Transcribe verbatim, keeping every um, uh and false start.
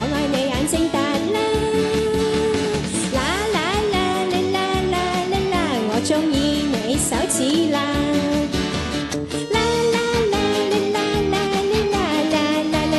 我愛你眼聖誕啦，啦啦啦啦啦啦啦啦，我鍾意你手指啦，啦啦啦啦啦啦啦啦啦啦